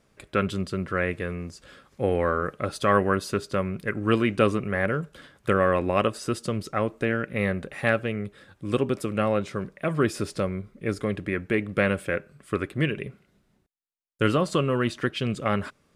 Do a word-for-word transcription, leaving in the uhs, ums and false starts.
Dungeons and Dragons or a Star Wars system. It really doesn't matter. There are a lot of systems out there, and having little bits of knowledge from every system is going to be a big benefit for the community. There's also no restrictions on